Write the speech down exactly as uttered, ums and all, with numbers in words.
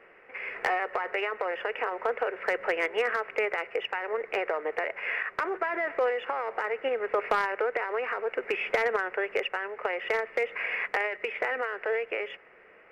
باید بگم بارش‌ها کماکان تا روزهای پایانی هفته در کشورمون ادامه داره. اما بعد از بارش‌ها برای امروز و فردا دمای هوا تو بیشتر مناطق کشورمون کاهشی هستش. بیشتر مناطق کشور